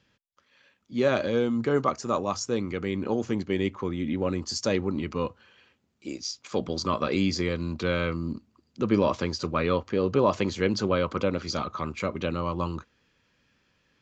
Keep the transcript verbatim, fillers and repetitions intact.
Yeah, um, going back to that last thing, I mean, all things being equal, you, you want him to stay, wouldn't you? But it's football's not that easy, and um, there'll be a lot of things to weigh up. It'll be a lot of things for him to weigh up. I don't know if he's out of contract. We don't know how long